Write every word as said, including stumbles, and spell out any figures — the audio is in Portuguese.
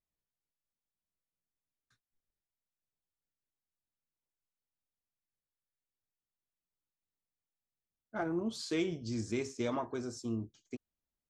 Cara, eu não sei dizer se é uma coisa assim que tem